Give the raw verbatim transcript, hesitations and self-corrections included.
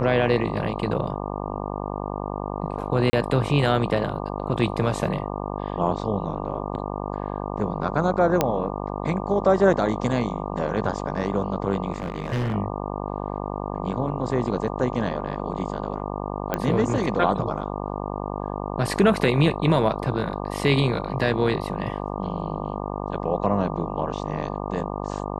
捉えられるじゃないけど、ここでやってほしいな、みたいなこと言ってましたね。ああ、そうなんだ。でもなかなかでも、健康体じゃないとあれいけないんだよね、確かね。いろんなトレーニングしないといけないから。うん、日本の政治が絶対いけないよね、おじいちゃんだから。あれ、年齢制限とかあるのかな。まあ、少なくとも今は多分制限がだいぶ多いですよね。うん。やっぱ分からない部分もあるしね。で、